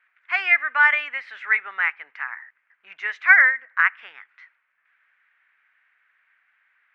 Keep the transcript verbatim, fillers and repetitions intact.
Hey everybody, this is Reba McEntire. You just heard I Can't.